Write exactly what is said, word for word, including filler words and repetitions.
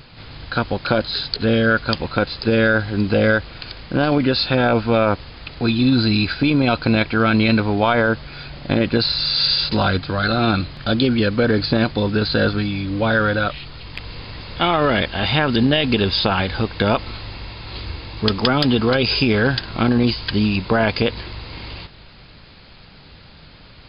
A couple cuts there, a couple cuts there and there. And then we just have, uh, we use the female connector on the end of a wire, and it just slides right on. I'll give you a better example of this as we wire it up. Alright, I have the negative side hooked up. We're grounded right here underneath the bracket.